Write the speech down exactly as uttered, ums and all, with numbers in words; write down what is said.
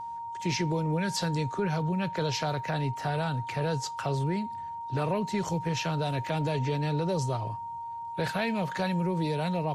کتیشی بۆ نمونە چەندین کورد هەبوونە کە لە شارەکانی تاران، کەرەج، قەزوین لە ڕەوتی خۆپێشاندانەکاندا گیانیان لەدەست داوە. ڕێکخراوی مافەکانی مرۆڤی ئێران لە